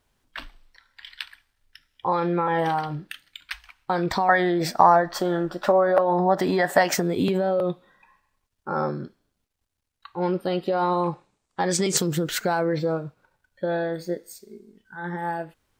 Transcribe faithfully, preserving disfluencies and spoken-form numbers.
on my um, Atari's Auto-Tune tutorial with the E F X and the Evo. Um, I want to thank y'all. I just need some subscribers though, because it's I have